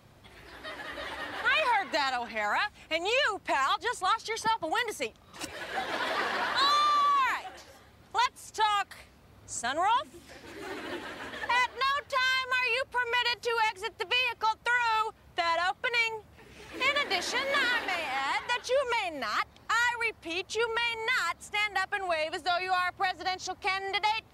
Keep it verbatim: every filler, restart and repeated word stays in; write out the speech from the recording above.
I heard that, O'Hara. And you, pal, just lost yourself a window seat. All right. Let's talk sunroof. At no time are you permitted to exit the vehicle through that opening. In addition, I may add that you may not, I repeat, you may not stand up and wave as though you are a presidential candidate